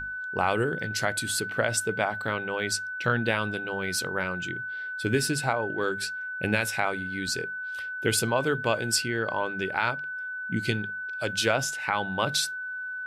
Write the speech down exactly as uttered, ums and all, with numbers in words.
louder and try to suppress the background noise, turn down the noise around you. So this is how it works, and that's how you use it. There's some other buttons here on the app. You can adjust how much